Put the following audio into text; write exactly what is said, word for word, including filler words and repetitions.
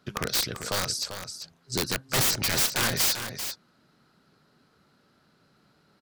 ridiculously fast. The, the passenger's eyes